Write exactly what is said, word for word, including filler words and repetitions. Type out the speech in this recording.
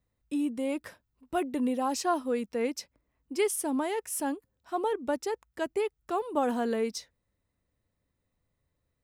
ई देखि बड्ड निराशा होइत अछि जे समयक सङ्ग हमर बचत कतेक कम बढ़ल अछि।